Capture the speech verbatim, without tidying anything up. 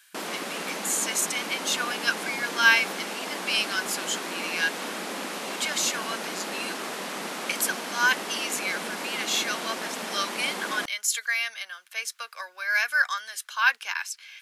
and be consistent in showing up for your life and even being on social media. You just show up as you. It's a lot easier for me to show up as Logan on Instagram and on Facebook or wherever on this podcast